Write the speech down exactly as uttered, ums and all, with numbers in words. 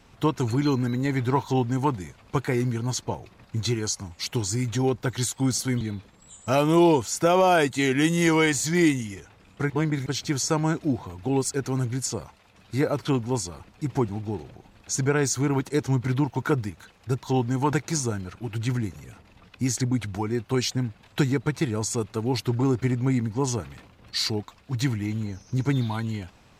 Кто-то вылил на меня ведро холодной воды, пока я мирно спал. Интересно, что за идиот так рискует своим лем? «А ну, вставайте, ленивые свиньи!» Промямлил почти в самое ухо голос этого наглеца. Я открыл глаза и поднял голову, собираясь вырвать этому придурку кадык. Да холодной воды так и замер от удивления. Если быть более точным, то я потерялся от того, что было перед моими глазами. Шок, удивление, непонимание.